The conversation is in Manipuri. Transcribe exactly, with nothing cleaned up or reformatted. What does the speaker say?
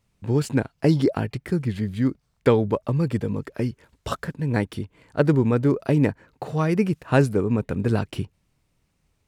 ꯕꯣꯁꯅ ꯑꯩꯒꯤ ꯑꯥꯔꯇꯤꯀꯜꯒꯤ ꯔꯤꯚ꯭ꯌꯨ ꯇꯧꯕ ꯑꯃꯒꯤꯗꯃꯛ ꯑꯩ ꯄꯥꯈꯠꯅ ꯉꯥꯏꯈꯤ, ꯑꯗꯨꯕꯨ ꯃꯗꯨ ꯑꯩꯅ ꯈ꯭ꯋꯥꯏꯗꯒꯤ ꯊꯥꯖꯗꯕ ꯃꯇꯝꯗ ꯂꯥꯛꯈꯤ꯫